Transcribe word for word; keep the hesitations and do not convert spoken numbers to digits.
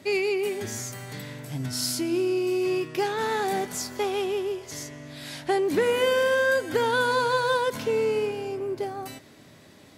and see God's face and build the